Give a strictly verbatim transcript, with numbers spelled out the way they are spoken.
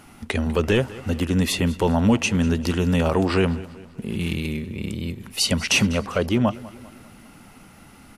эм вэ дэ, наделены всеми полномочиями, наделены оружием и, и всем, чем необходимо.